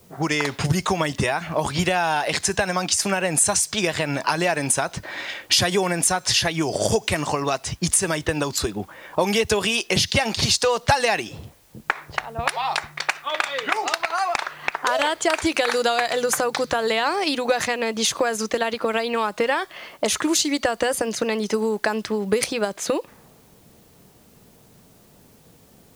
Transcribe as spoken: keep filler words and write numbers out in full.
Gure publiko maitea, hor gira ertzetan emankizunaren zazpigarren alearen zat, saio honentzat, saio joken jol bat hitze maiten dautzuegu. Ongi etorri Eskian Kristo taldeari! Txalo! Arratiatik heldu zauku taldea, hirugarren diskoa ez dutelarik oraino atera, esklusibitatez entzunen ditugu kantu berri batzu.